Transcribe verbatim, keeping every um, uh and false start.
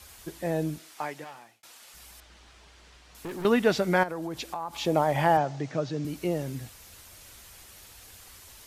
and I die. It really doesn't matter which option I have, because in the end,